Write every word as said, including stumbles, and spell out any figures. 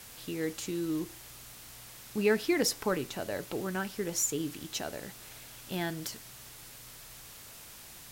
here to, we are here to support each other, but we're not here to save each other. And